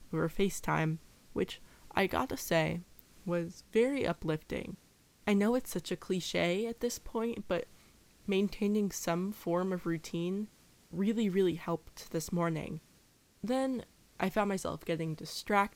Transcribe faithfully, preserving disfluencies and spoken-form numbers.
over FaceTime, which I gotta say was very uplifting. I know it's such a cliche at this point, but maintaining some form of routine really, really helped this morning. Then I found myself getting distracted